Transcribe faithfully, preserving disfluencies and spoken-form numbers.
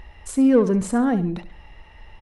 Sealed and signed.